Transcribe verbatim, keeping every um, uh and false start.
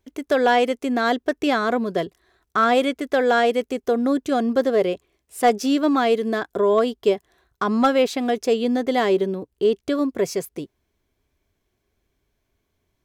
ആയിരത്തിതൊള്ളായിരത്തിനാല്പത്തിയാറ് മുതൽ ആയിരത്തിതൊള്ളായിരത്തിതൊണ്ണൂറ്റിയൊൻപത് വരെ സജീവമായിരുന്ന റോയിക്ക് അമ്മവേഷങ്ങൾ ചെയ്യുന്നതിലായിരുന്നു ഏറ്റവും പ്രശസ്തി.